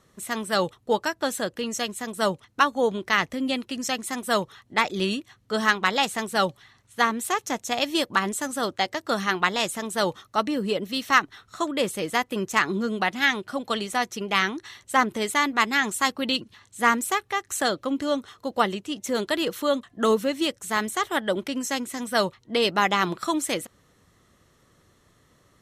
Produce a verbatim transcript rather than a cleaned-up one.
xăng dầu của các cơ sở kinh doanh xăng dầu, bao gồm cả thương nhân kinh doanh xăng dầu, đại lý, cửa hàng bán lẻ xăng dầu. Giám sát chặt chẽ việc bán xăng dầu tại các cửa hàng bán lẻ xăng dầu có biểu hiện vi phạm, không để xảy ra tình trạng ngừng bán hàng không có lý do chính đáng, giảm thời gian bán hàng sai quy định. Giám sát các sở công thương, cục quản lý thị trường các địa phương đối với việc giám sát hoạt động kinh doanh xăng dầu để bảo đảm không xảy ra